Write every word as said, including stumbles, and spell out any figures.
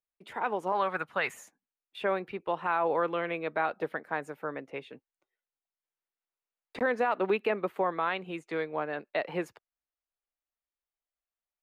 He travels all over the place, showing people how or learning about different kinds of fermentation. Turns out the weekend before mine, he's doing one at his